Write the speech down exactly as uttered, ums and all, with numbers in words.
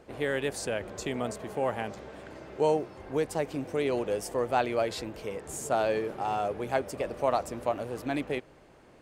Here at I F S E C two months beforehand? Well, we're taking pre-orders for evaluation kits, so uh, we hope to get the product in front of as many people